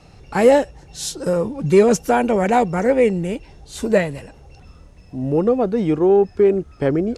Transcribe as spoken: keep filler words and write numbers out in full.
අය දේවස්ථානට වඩා බර වෙන්නේ සුදෑදලා. මොනවද යුරෝපයෙන් පැමිණි